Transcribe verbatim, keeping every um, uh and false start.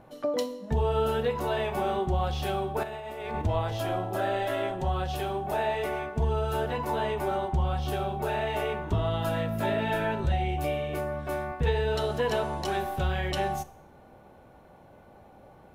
Wood and clay will wash away, wash away, wash away. Wood and clay will wash away, my fair lady. Build it up with iron and